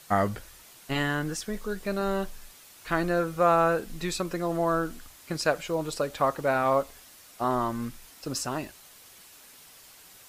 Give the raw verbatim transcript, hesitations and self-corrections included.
Ab. And this week we're gonna kind of uh, do something a little more conceptual, just like talk about um, some science.